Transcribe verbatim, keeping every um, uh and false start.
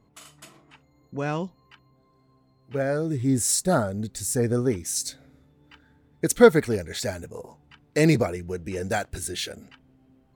Well? Well, he's stunned, to say the least. It's perfectly understandable. Anybody would be in that position.